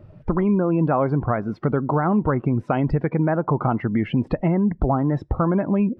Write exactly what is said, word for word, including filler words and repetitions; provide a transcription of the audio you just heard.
three million dollars in prizes for their groundbreaking scientific and medical contributions to end blindness permanently